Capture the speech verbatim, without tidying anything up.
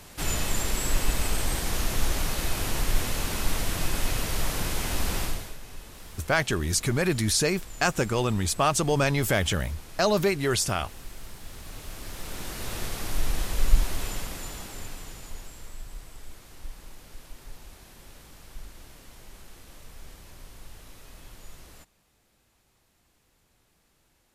The factory is committed to safe, ethical, and responsible manufacturing. Elevate your style.